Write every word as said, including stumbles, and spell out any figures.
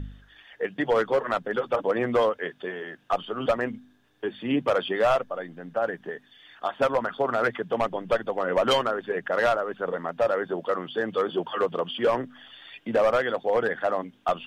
el tipo que corre una pelota poniendo este, absolutamente sí para llegar, para intentar este, hacerlo mejor una vez que toma contacto con el balón, a veces descargar, a veces rematar, a veces buscar un centro, a veces buscar otra opción, y la verdad que los jugadores dejaron absolutamente